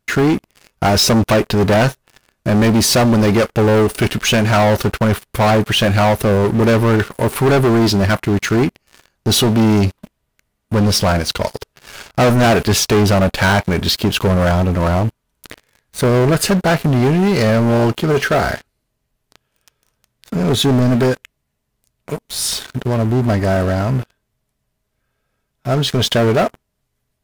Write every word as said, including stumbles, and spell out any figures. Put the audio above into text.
treat, uh, some fight to the death, and maybe some, when they get below fifty percent health or twenty-five percent health or whatever, or for whatever reason they have to retreat, this will be when this line is called. Other than that, it just stays on attack and it just keeps going around and around. So let's head back into Unity and we'll give it a try. So I'm going to zoom in a bit. Oops, I don't want to move my guy around. I'm just going to start it up.